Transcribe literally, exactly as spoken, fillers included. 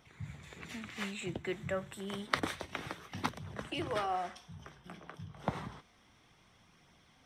He's a good doggy. You are.